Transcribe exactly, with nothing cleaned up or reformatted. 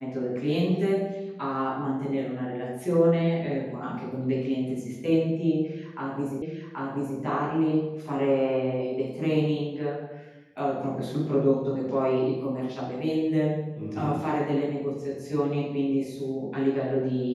del cliente, a mantenere una relazione, ehm, co anche con dei clienti esistenti, a visi a visitarli, fare dei training, uhm, proprio sul prodotto che poi il commerciale vende, uhm, fare delle negoziazioni quindi su a livello di